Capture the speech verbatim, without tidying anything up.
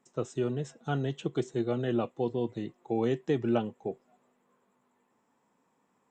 Estaciones han hecho que se gane el apodo de "cohete blanco".